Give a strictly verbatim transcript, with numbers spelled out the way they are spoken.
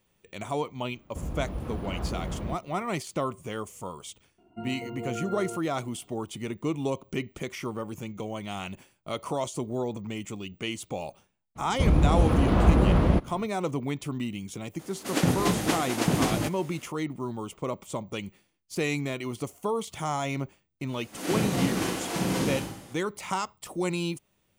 and how it might affect the White Sox. Why, why don't I start there first? Be, because you write for Yahoo Sports, you get a good look, big picture of everything going on across the world of Major League Baseball. I am now of the opinion, coming out of the winter meetings, and I think this is the first time uh, M L B Trade Rumors put up something saying that it was the first time in like twenty years that their top twenty